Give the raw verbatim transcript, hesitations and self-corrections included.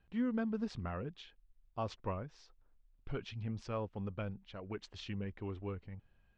"Do you remember this marriage?" asked Bryce, perching himself on the bench at which the shoemaker was working.